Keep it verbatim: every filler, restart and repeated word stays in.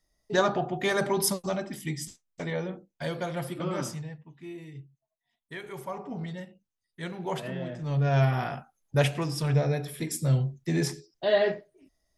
dela, pô, porque ela é produção da Netflix, tá ligado? Aí o cara já fica meio assim, Ah, né? Porque eu, eu falo por mim, né? Eu não gosto muito, é. não, da, das produções da Netflix, não. Entendeu? É,